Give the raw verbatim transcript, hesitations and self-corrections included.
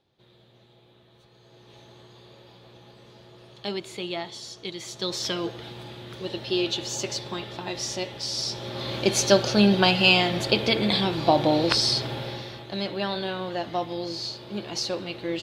I would say yes. It is still soap with a pH of six point five six. It still cleaned my hands. It didn't have bubbles. I mean, we all know that bubbles, you know, as soap makers,